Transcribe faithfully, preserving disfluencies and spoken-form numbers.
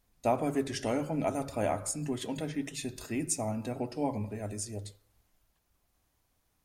Dabei wird die Steuerung aller drei Achsen durch unterschiedliche Drehzahlen der Rotoren realisiert.